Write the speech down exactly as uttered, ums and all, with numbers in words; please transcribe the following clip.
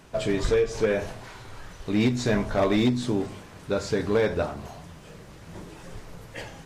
Braćo i sestre, licem ka licu da se gledamo.